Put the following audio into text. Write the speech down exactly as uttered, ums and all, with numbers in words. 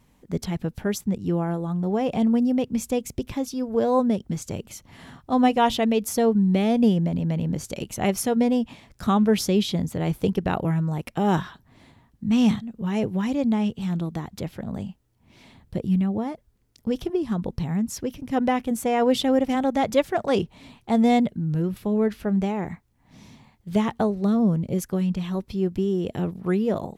the type of person that you are along the way, and when you make mistakes, because you will make mistakes. Oh my gosh, I made so many, many, many mistakes. I have so many conversations that I think about where I'm like, ugh, man, why, why didn't I handle that differently? But you know what? We can be humble parents. We can come back and say, I wish I would have handled that differently, and then move forward from there. That alone is going to help you be a real